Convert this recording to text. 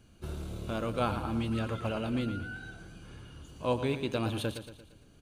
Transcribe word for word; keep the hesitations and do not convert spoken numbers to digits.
barokah, amin ya rabbal alamin. Oke, kita langsung saja.